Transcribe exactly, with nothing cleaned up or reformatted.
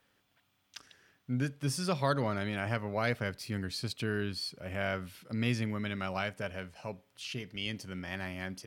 This is a hard one. I mean, I have a wife, I have two younger sisters, I have amazing women in my life that have helped shape me into the man I am today.